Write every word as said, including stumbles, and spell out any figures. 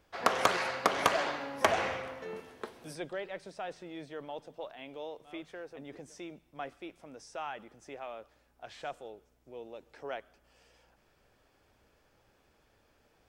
This is a great exercise to use your multiple angle features, and you can see my feet from the side. You can see how a, a shuffle will look correct.